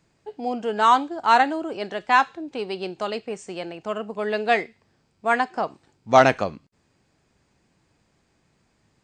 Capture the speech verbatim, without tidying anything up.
மூன்று நான்கு அறுநூறு என்ற கேப்டன் டிவியின் தொலைபேசி எண்ணை தொடர்பு கொள்ளுங்கள். வணக்கம். வணக்கம்.